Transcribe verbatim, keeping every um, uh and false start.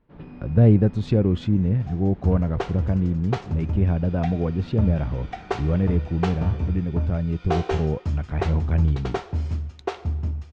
Thaa ithatũ cia rũcinĩ nĩgũgũkorwo na gabura kanini na ikĩhanda thaa mũgwanja cia mĩaraho. Riũa nĩrĩkumĩra, ĩndĩ nĩgũtanyĩtwo gũkorwo na kaheho kanini.